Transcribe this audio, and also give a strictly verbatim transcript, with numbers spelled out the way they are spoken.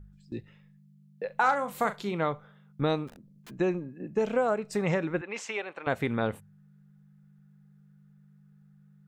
I don't fucking know. Men det, det rör inte så in i helvete. Ni ser inte den här filmen.